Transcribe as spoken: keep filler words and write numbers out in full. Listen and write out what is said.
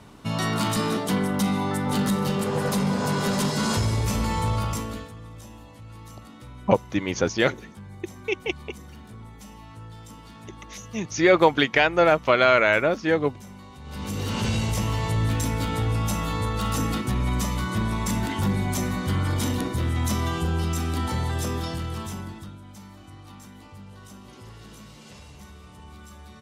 Optimización. Sigo complicando las palabras, ¿no? Sigo compl